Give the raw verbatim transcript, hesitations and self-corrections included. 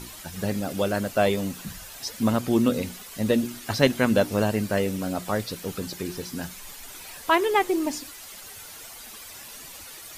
Dahil nga wala na tayong mga puno eh. And then, aside from that, wala rin tayong mga parks at open spaces na. Paano natin mas